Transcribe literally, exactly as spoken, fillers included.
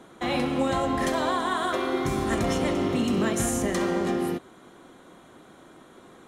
I'm welcome. I can be myself.